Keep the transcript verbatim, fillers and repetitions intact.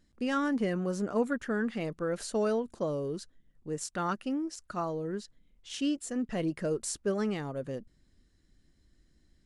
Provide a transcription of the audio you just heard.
Beyond him was an overturned hamper of soiled clothes, with stockings, collars, sheets, and petticoats spilling out of it.